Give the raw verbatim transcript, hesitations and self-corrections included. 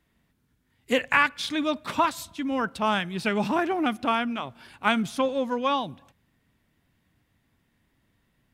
It actually will cost you more time. You say, well, I don't have time now. I'm so overwhelmed.